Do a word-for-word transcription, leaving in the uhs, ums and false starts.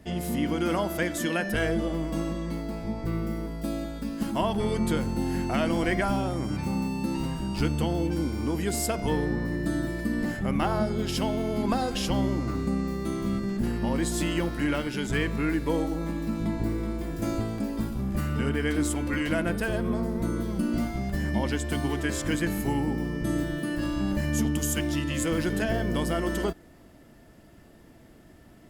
Ils firent de l'enfer sur la terre. En route, allons les gars, jetons nos vieux sabots. Marchons, marchons, en les sillons plus larges et plus beaux. Ne déversons plus l'anathème en gestes grotesques et fous sur tous ceux qui disent je t'aime dans un autre